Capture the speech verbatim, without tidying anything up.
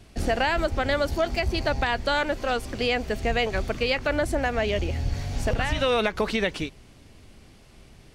Cerramos, ponemos full quesito para todos nuestros clientes que vengan, porque ya conocen la mayoría. ¿Cómo ha sido la acogida aquí?